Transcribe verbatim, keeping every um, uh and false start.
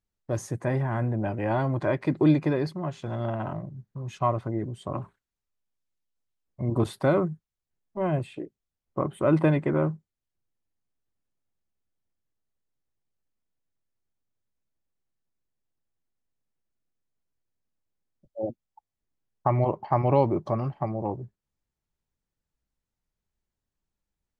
بس تايهة عن دماغي، أنا متأكد، قول لي كده اسمه عشان أنا مش هعرف أجيبه الصراحة. جوستاف. ماشي. طب سؤال تاني كده. حمور... حمورابي، قانون حمورابي.